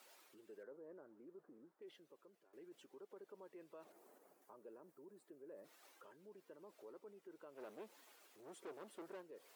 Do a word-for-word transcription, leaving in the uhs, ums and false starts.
இந்த தடவை நான் லீவுக்கு ஹில் ஸ்டேஷன் பக்கம் தலை வச்சு கூட படுக்க மாட்டேன்பா. அங்கெல்லாம் டூரிஸ்டுங்களை கண்மூடித்தனமா கொலை பண்ணிட்டு இருக்காங்களாமே நியூஸ்ல எல்லாம் சொல்றாங்க.